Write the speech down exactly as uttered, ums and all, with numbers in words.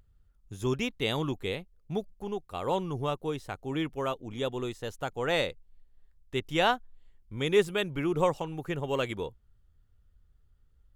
যদি তেওঁলোকে মোক কোনো কাৰণ নোহোৱাকৈ চাকৰিৰ পৰা উলিয়াবলৈ চেষ্টা কৰে তেতিয়া মেনেজমেণ্ট বিৰোধৰ সন্মুখীন হ'ব লাগিব।